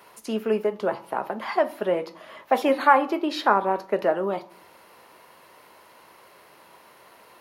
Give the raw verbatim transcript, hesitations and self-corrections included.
i flwyddyn diwethaf yn hyfryd, felly rhaid i ni siarad gyda nhw eto.